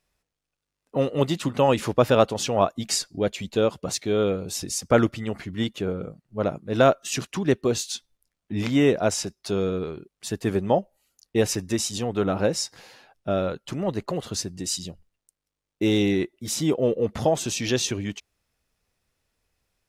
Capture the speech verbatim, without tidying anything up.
on, on dit tout le temps, il faut pas faire attention à X ou à Twitter parce que c'est, c'est pas l'opinion publique, euh, voilà. Mais là, sur tous les posts liés à cette, euh, cet événement et à cette décision de l'A R E S, euh, tout le monde est contre cette décision. Et ici, on, on prend ce sujet sur YouTube.